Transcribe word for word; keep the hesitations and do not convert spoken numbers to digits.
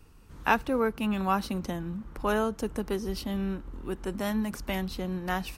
After working in Washington, Poile took the position with the then-expansion Nashville